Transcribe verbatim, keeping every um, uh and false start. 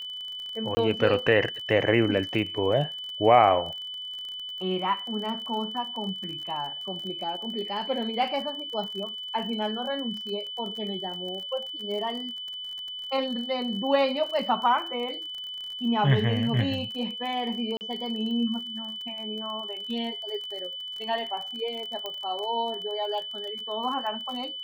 Oye, pero Entonces, ter- terrible el tipo, ¿eh? Wow. era una cosa complicada, complicada, complicada, pero mira que esa situación, al final no renuncié porque me llamó, pues, quien era el, el, el dueño, el papá de él, y me habló y me dijo, Vicky, espera, si yo sé que mi hijo tiene un genio de miércoles, pero téngale paciencia, por favor, yo voy a hablar con él, y todos hablaron con él,